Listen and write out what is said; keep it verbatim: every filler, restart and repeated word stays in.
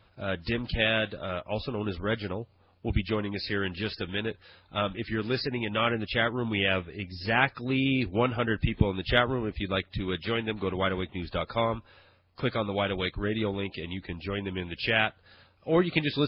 Uh, Dimcad, uh, also known as Reginald, will be joining us here in just a minute. Um, if you're listening and not in the chat room, we have exactly one hundred people in the chat room. If you'd like to uh, join them, go to wide awake news dot com, click on the Wide Awake Radio link, and you can join them in the chat. Or you can just listen